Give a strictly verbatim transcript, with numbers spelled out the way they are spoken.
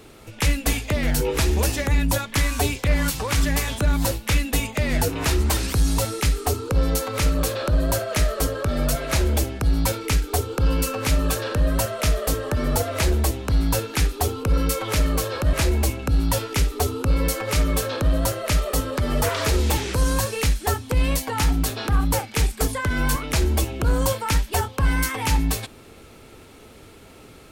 In the air, put your hands up in the air, put your hands up in the air.